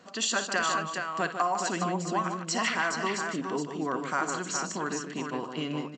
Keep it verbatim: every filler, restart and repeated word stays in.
to shut down, but also you want to have those people who are positive, supportive people in